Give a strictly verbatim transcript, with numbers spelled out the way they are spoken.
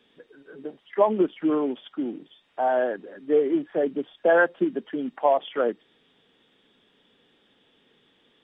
the strongest rural schools. Uh, there is a disparity between pass rates